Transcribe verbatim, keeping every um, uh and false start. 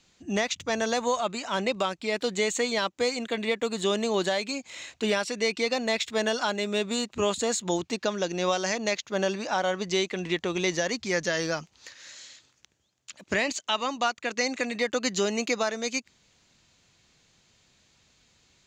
Next panel है वो अभी आने बाकी है। तो जैसे ही यहाँ पे इन कैंडिडेटों की ज्वाइनिंग हो जाएगी तो यहाँ से देखिएगा नेक्स्ट पैनल आने में भी प्रोसेस बहुत ही कम लगने वाला है। नेक्स्ट पैनल भी आरआरबी जेईई कैंडिडेटों के लिए जारी किया जाएगा। फ्रेंड्स अब हम बात करते हैं इन कैंडिडेटों की ज्वाइनिंग के बारे में कि